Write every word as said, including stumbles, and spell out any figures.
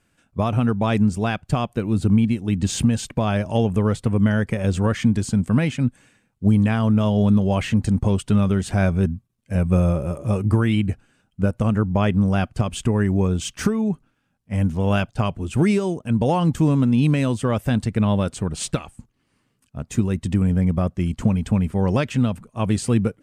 about Hunter Biden's laptop that was immediately dismissed by all of the rest of America as Russian disinformation. We now know, and the Washington Post and others have, a, have uh, agreed that the Hunter Biden laptop story was true, and the laptop was real and belonged to him, and the emails are authentic and all that sort of stuff. Uh, too late to do anything about the twenty twenty-four election, obviously, but